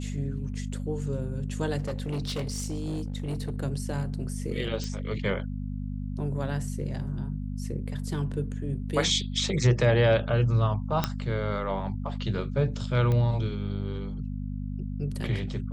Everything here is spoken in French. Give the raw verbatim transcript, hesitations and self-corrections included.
tu où tu trouves, heu, tu vois, là, tu as tous les Chelsea, tous les trucs comme ça, donc Oui, c'est là, c'est OK, ouais. donc voilà, c'est, heu, c'est le quartier un peu plus Moi, je paisible. je sais que j'étais allé a allé dans un parc, heu, alors un parc qui doit pas être très loin de que D'accord. j'étais